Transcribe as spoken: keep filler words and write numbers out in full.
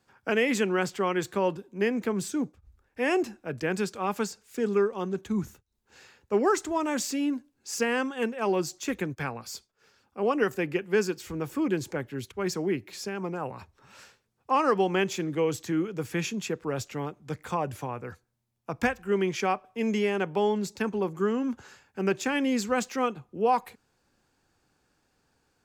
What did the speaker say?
An Asian restaurant is called Nincom Soup, and a dentist office Fiddler on the Tooth. The worst one I've seen, Sam and Ella's Chicken Palace. I wonder if they get visits from the food inspectors twice a week, Sam and Ella. Honorable mention goes to the fish and chip restaurant, The Codfather, a pet grooming shop, Indiana Bones Temple of Groom, and the Chinese restaurant Wok